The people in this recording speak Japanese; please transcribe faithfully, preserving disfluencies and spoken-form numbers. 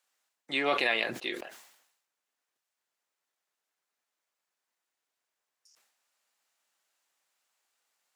言うわけないやんっていう。